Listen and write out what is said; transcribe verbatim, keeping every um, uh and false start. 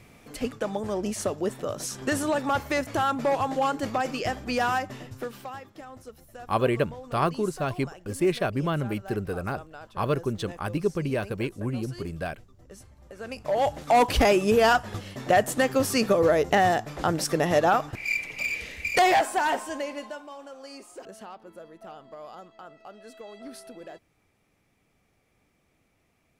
take the Mona Lisa with us. This is like my fifth time, bro. I'm wanted by the F B I for five counts of theft. அவரிடம் தாகூர் சாஹிப் விசேஷ அபிமானம் வைத்திருந்ததனால் அவர் கொஞ்சம் அதிகப்படியாகவே ஊழியம் புரிந்தார். Oh, okay, yeah, that's Neko Seiko, right? Uh, I'm just gonna head out. They assassinated the Mona Lisa. This happens every time, bro. I'm, I'm, I'm just growing used to it.